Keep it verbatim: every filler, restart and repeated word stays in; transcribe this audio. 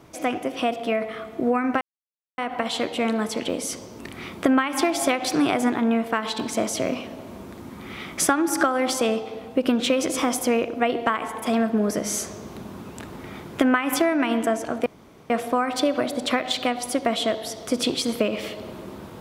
distinctive headgear worn by a bishop during liturgies. The mitre certainly isn't a new fashion accessory. Some scholars say we can trace its history right back to the time of Moses. The mitre reminds us of the authority which the Church gives to bishops to teach the faith.